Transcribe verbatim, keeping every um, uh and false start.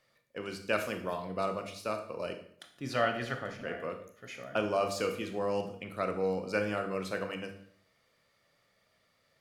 It was definitely wrong about a bunch of stuff, but like these are these are questions. Great book for sure. I love Sophie's World, incredible. Zen the Art of Motorcycle Maintenance.